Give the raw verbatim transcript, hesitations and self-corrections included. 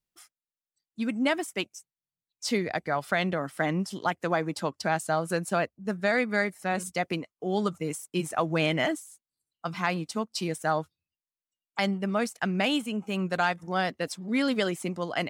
you would never speak to a girlfriend or a friend like the way we talk to ourselves. And so it, the very, very first step in all of this is awareness of how you talk to yourself. And the most amazing thing that I've learned that's really, really simple and